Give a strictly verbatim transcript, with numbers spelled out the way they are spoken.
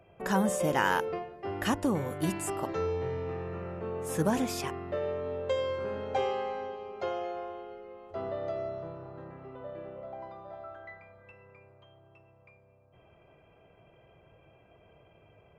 カウンセラー加藤逸子。スバル社。